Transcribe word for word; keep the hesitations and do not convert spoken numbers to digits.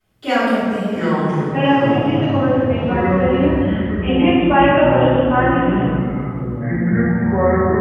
क्या कहते हैं? क्या कहते मैं हैं? आपसे फिर से मोबाइल से मेरी बात हो रही है। इंडियन स्पाई का बड़ा तूफान है। Indian spy